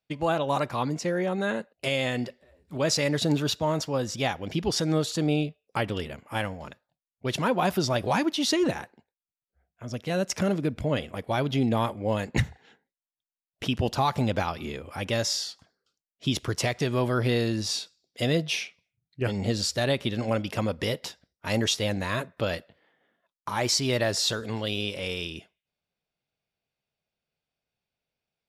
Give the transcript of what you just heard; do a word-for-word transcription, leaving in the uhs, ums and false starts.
People had a lot of commentary on that. And Wes Anderson's response was, yeah, when people send those to me, I delete them. I don't want it. Which my wife was like, why would you say that? I was like, yeah, that's kind of a good point. Like, why would you not want people talking about you? I guess he's protective over his image yeah. and his aesthetic. He didn't want to become a bit. I understand that, but I see it as certainly a